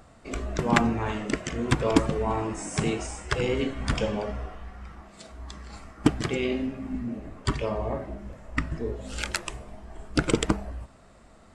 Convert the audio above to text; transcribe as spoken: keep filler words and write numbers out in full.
one ninety-two dot one sixty-eight dot ten dot two.